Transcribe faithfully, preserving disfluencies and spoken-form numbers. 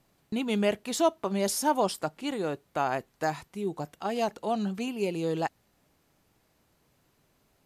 Nimimerkki Soppamies Savosta kirjoittaa, että tiukat ajat on viljelijöillä.